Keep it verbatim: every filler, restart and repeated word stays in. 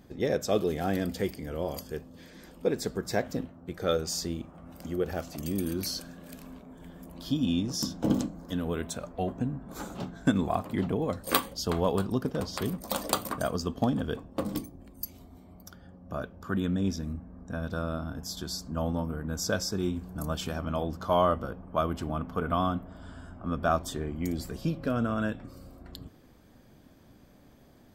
Yeah, it's ugly. I am taking it off. It, but it's a protectant because, see, you would have to use keys in order to open and lock your door. So what would, look at this, see? That was the point of it. But pretty amazing that uh, it's just no longer a necessity unless you have an old car, but why would you want to put it on? I'm about to use the heat gun on it.